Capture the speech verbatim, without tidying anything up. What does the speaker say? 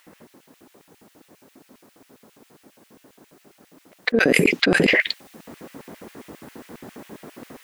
对对。